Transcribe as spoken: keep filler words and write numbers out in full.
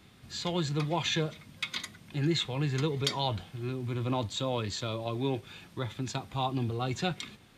Size of the washer in this one is a little bit odd, a little bit of an odd size, so I will reference that part number later.